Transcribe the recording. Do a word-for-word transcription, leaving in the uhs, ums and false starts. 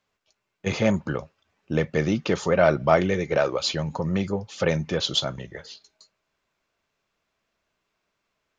Ejemplo: le pedí que fuera al baile de graduación conmigo frente a sus amigas.